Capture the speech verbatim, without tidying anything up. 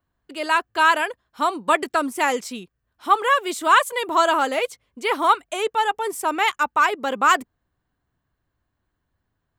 गेलाक कारण हम बड्ड तमसायल छी। हमरा विश्वास नहि भऽ रहल अछि जे हम एहि पर अपन समय आ पाइ बर्बाद।